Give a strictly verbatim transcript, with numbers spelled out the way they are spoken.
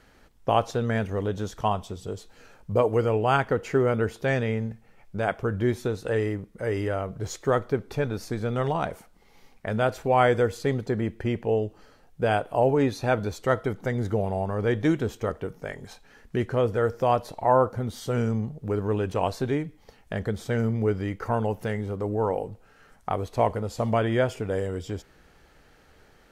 thoughts in man's religious consciousness, but with a lack of true understanding that produces a, a uh, destructive tendencies in their life. And that's why there seems to be people that always have destructive things going on, or they do destructive things, because their thoughts are consumed with religiosity and consumed with the carnal things of the world. I was talking to somebody yesterday, it was just